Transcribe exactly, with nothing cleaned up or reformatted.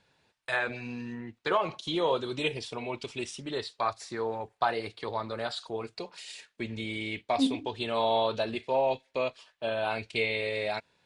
Ehm, però anch'io devo dire che sono molto flessibile e spazio parecchio quando ne ascolto, quindi passo un Mhm. pochino dall'hip hop, eh, anche